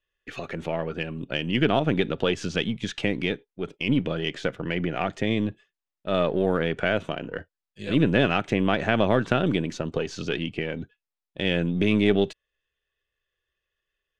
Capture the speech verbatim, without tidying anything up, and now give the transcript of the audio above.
fucking far with him, and you can often get into places that you just can't get with anybody except for maybe an Octane uh, or a Pathfinder. Yep. And even then, Octane might have a hard time getting some places that he can, and being able to